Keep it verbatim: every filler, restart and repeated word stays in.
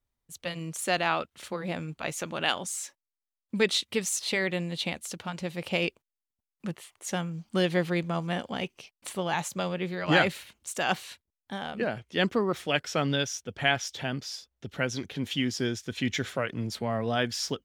has been set out for him by someone else, which gives Sheridan a chance to pontificate with some live every moment like it's the last moment of your yeah. life stuff. Um, yeah, the Emperor reflects on this. The past tempts, the present confuses, the future frightens, while our lives slip